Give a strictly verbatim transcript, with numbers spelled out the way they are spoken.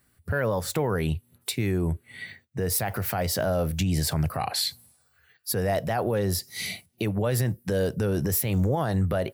parallel story to the sacrifice of Jesus on the cross. So that that was, it wasn't the the the same one, but